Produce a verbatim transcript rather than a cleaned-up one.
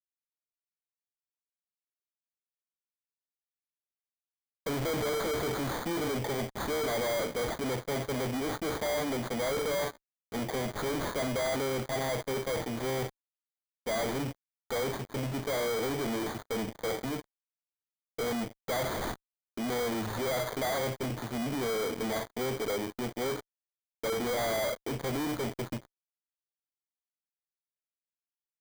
Also das ist natürlich viel mit Korruption, aber das Relation von der B I S-Reform und so weiter und Korruptionsskandale, Panama Papers und so, da sind deutsche Politiker regelmäßig dann betroffen. Und dass eine sehr klare politische Linie gemacht wird oder geführt wird, bei der Unternehmen